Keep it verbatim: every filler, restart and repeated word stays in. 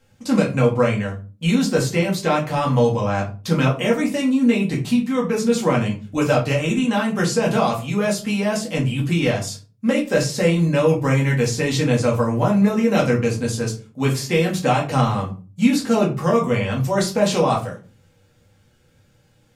Ultimate no-brainer. Use the Stamps dot com mobile app to mail everything you need to keep your business running with up to eighty-nine percent off U S P S and U P S. Make the same no-brainer decision as over one million other businesses with Stamps dot com. Use code PROGRAM for a special offer.